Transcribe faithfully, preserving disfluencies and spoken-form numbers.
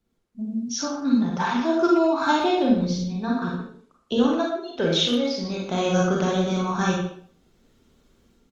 うん、そうなんだ。大学も入れるんですね。なんか、いろんな国と一緒ですね。大学誰でも入っ